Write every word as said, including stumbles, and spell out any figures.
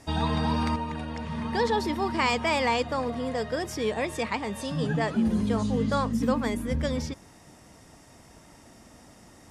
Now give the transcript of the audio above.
歌手许富凯带来动听的歌曲，而且还很亲民的与民众互动，许多粉丝更是